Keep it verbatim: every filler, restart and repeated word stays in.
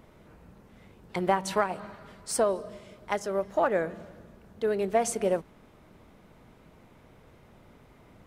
And that's right. So as a reporter doing investigative